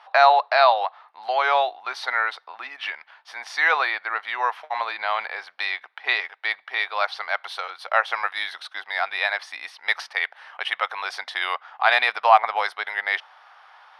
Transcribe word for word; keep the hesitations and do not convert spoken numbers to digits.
L L, Loyal Listeners Legion. Sincerely, the reviewer formerly known as Big Pig. Big Pig left some episodes, or some reviews, excuse me, on the N F C East mixtape, which you can listen to on any of the Block on the Boys Bleeding Green Nation